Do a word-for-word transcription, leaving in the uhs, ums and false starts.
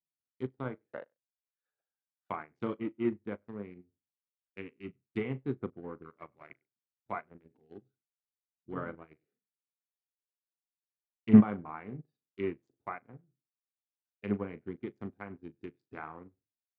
It's like, eh, fine. So it is definitely it, it dances the border of like platinum and gold, where like in my mind it's platinum, and when I drink it, sometimes it dips down